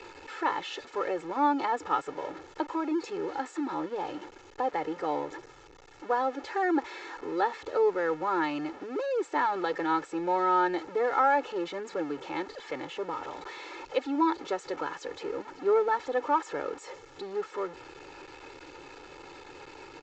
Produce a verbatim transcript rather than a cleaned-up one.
Fresh for as long as possible, according to a sommelier, by Betty Gold. While the term leftover wine may sound like an oxymoron, there are occasions when we can't finish a bottle. If you want just a glass or two, you're left at a crossroads. Do you forget?